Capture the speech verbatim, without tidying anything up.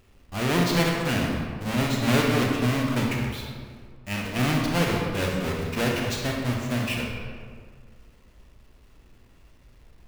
I once had a friend who once murdered a few creatures, and am entitled, therefore, to judge respect my friendship.